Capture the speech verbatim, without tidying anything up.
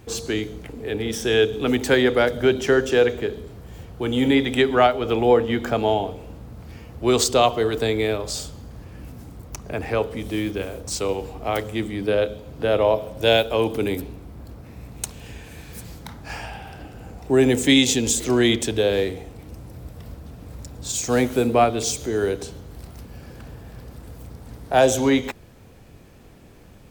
speak, and he said, let me tell you about good church etiquette. When you need to get right with the Lord, you come on. We'll stop everything else and help you do that. So I give you that that that opening. We're in Ephesians three today. Strengthened by the Spirit. As we